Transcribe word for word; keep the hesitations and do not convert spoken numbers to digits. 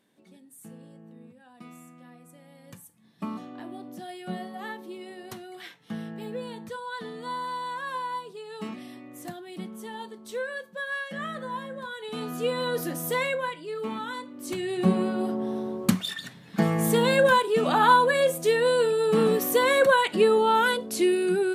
can see through your disguises. I won't tell you I love you, baby, I don't wanna lie. You tell me to tell the truth, but all I want is you. So say what you want to, say what you always do, say what you want to.